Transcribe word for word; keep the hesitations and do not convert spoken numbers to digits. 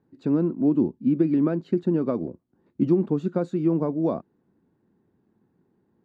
시청은 모두 이백일만 칠천여 가구, 이 중 도시가스 이용 가구가